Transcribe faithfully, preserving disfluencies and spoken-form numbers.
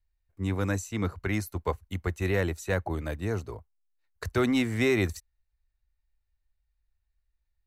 невыносимых приступов и потеряли всякую надежду, кто не верит в